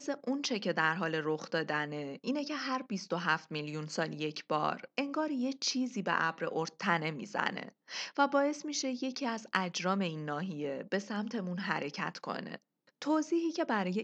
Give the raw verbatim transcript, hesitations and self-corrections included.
اون چه که در حال رخ دادنه اینه که هر بیست و هفت میلیون سال یک بار انگار یه چیزی به ابر اورت تنه میزنه و باعث میشه یکی از اجرام این ناحیه به سمتمون حرکت کنه. توضیحی که برای